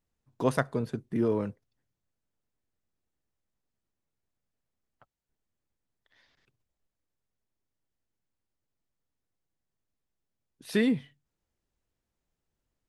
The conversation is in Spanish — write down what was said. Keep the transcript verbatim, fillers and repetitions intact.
Cosas con sentido, weón. Sí,